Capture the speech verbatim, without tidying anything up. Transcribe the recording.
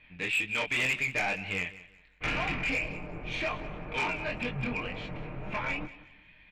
There should not be anything bad in here. Okay, so, on the to-do list, find